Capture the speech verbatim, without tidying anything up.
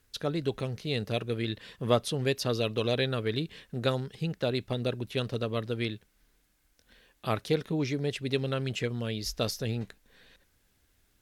Սկալի դուքանքի ենթարկվել վաթսունվեց հազար դոլարեն ավելի կամ հինգ տարի փանդարգության դադարվել։ Արգելքը ուժի մեջ պիտի մնա մինչև մայիս տասնհինգ։